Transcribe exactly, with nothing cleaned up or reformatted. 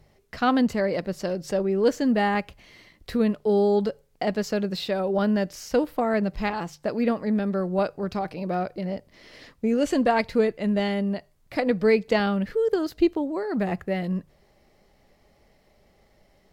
commentary episode. So we listen back to an old episode of the show, one that's so far in the past that we don't remember what we're talking about in it. We listen back to it and then kind of break down who those people were back then.